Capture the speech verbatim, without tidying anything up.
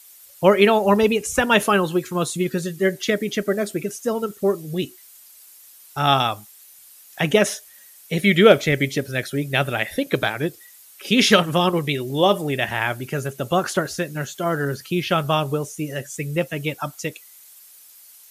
Or, you know, or maybe it's semifinals week for most of you because their championship are next week. It's still an important week. Um, I guess if you do have championships next week, now that I think about it, Keyshawn Vaughn would be lovely to have because if the Bucs start sitting their starters, Keyshawn Vaughn will see a significant uptick